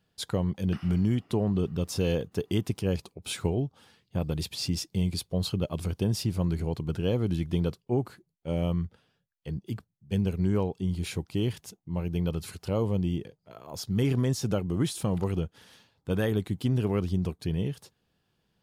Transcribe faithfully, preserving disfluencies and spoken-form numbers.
kwam en het menu toonde dat zij te eten krijgt op school, ja, dat is precies één gesponsorde advertentie van de grote bedrijven. Dus ik denk dat ook, um, en ik ben er nu al in gechoqueerd, maar ik denk dat het vertrouwen van die, als meer mensen daar bewust van worden, dat eigenlijk je kinderen worden geïndoctrineerd,